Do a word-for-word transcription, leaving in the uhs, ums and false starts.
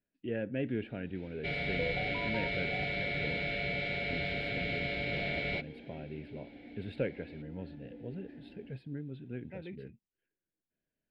Yeah, maybe we're trying to do one of those things. You may have heard of it. Trying to inspire these lot. It was a Stoke dressing room, wasn't it? Was it? A Stoke dressing room? Was it Luton no, dressing Luton. room?